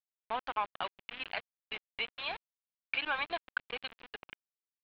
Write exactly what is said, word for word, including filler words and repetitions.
اه طبعا، او قليل الادب في الدنيا كلمه منك ممكن تهدم الدنيا.